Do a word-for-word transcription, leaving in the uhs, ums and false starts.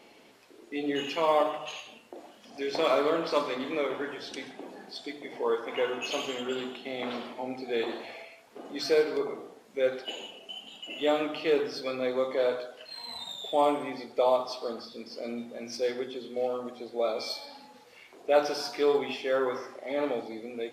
in your talk, there's I learned something, even though I heard you speak speak before, I think I heard something really came home today. You said that young kids, when they look at quantities of dots, for instance, and, and say which is more and which is less, that's a skill we share with animals even. They